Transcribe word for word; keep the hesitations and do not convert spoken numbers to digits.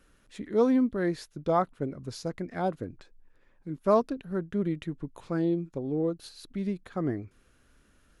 She early embraced the doctrine of the Second Advent and felt it her duty to proclaim the Lord's speedy coming.